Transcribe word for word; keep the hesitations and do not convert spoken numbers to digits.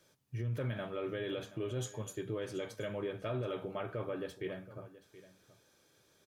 Juntament amb l'Albera i les Cluses constitueix l'extrem oriental de la comarca vallespirenca.